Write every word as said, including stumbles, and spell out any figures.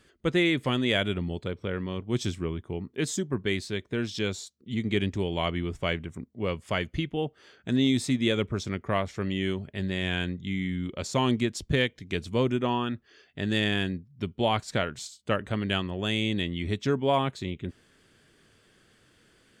But they finally added a multiplayer mode, which is really cool. It's super basic. There's just, you can get into a lobby with five different, well, five people, and then you see the other person across from you, and then you, a song gets picked, gets voted on, and then the blocks start, start coming down the lane, and you hit your blocks, and you can